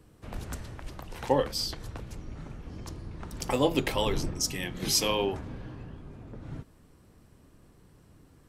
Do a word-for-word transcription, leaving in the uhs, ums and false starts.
Of course. I love the colors in this game. They're so...